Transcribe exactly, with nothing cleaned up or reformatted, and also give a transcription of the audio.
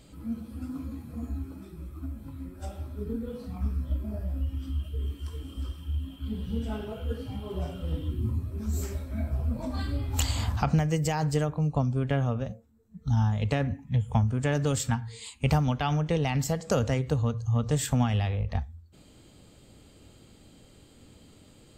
আপনাদের যার যেরকম কম্পিউটার হবে, এটা কম্পিউটারের দোষ না, এটা মোটামুটি ল্যান্ডসেট তো, তাই একটু হতে সময় লাগে এটা।